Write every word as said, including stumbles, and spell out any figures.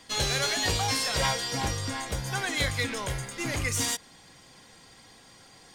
¿Pero qué le pasa? No me digas que no. Dime que sí.